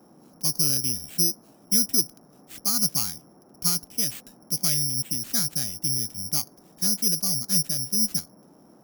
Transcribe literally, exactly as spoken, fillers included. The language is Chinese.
包括了脸书、YouTube、Spotify、Podcast， 都欢迎您去下载订阅频道，还要记得帮我们按赞分享。